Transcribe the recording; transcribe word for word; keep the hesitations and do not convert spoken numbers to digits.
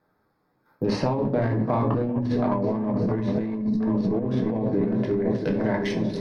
The South Bank Parklands are one of Brisbane's most popular tourist attractions.